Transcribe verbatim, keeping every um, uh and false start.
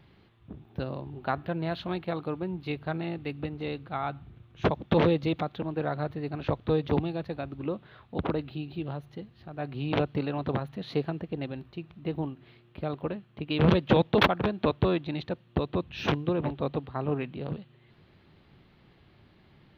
তো গাদটা নেওয়ার সময় খেয়াল করবেন, যেখানে দেখবেন যে গাদ শক্ত হয়ে, যেই পাত্রের মধ্যে রাখা আছে যেখানে শক্ত হয়ে জমে গেছে গাদগুলো, ওপরে ঘি ঘি ভাসছে, সাদা ঘি বা তেলের মতো ভাসছে, সেখান থেকে নেবেন। ঠিক দেখুন খেয়াল করে, ঠিক এইভাবে যত ফাটবেন তত ওই জিনিসটা তত সুন্দর এবং তত ভালো রেডি হবে।